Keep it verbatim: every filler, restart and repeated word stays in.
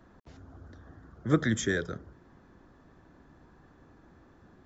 выключи это